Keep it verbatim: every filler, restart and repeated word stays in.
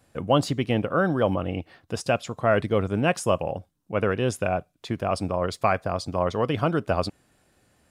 Once you begin to earn real money, the steps required to go to the next level, whether it is that two thousand dollars, five thousand dollars, or the one hundred thousand dollars,